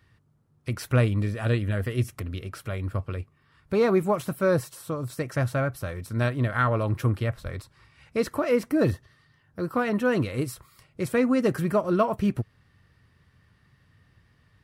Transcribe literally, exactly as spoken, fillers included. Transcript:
explained. I don't even know if it is going to be explained properly. But yeah, we've watched the first sort of six or so episodes, and they're, you know, hour-long chunky episodes. It's quite, it's good. We're quite enjoying it. It's, it's very weird though, because we got a lot of people